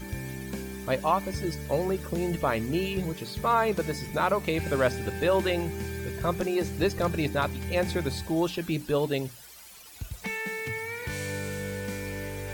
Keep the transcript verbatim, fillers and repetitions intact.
My office is only cleaned by me, which is fine, but this is not okay for the rest of the building. The company is, this company is not the answer. The school should be building